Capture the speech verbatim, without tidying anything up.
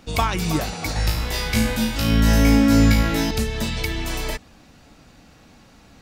Bahia.